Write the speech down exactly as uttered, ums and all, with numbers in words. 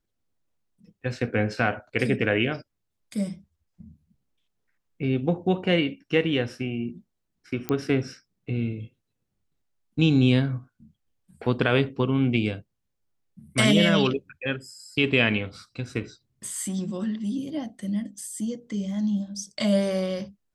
Te hace pensar. ¿Querés que te ¿Qué? la diga? ¿Qué? Eh, ¿vos, vos qué, hay- qué harías si, si fueses eh, niña otra vez por un día? Mañana Eh, volvés a tener siete años. ¿Qué haces? si volviera a tener siete años, eh,